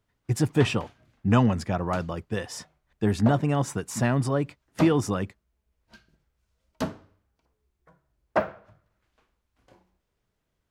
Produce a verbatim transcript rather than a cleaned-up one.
It's official. No one's got a ride like this. There's nothing else that sounds like, feels like,